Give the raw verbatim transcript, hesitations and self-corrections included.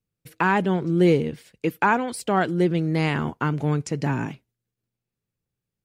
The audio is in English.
if I don't live, if I don't start living now, I'm going to die.